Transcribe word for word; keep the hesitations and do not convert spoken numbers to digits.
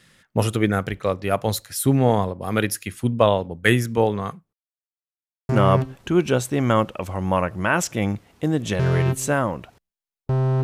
Môže to byť napríklad japonské sumo, alebo americký futbal, alebo baseball. No. Knob to adjust the amount of harmonic masking in the generated sound.